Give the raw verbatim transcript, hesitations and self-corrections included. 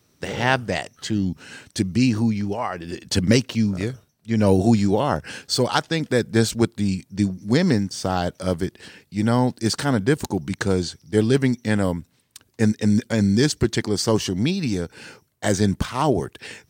to have that, to to be who you are, to, to make you, yeah. you know, who you are. So I think that this with the, the women's side of it, you know, it's kind of difficult because they're living in a in, in in this particular social media as empowered.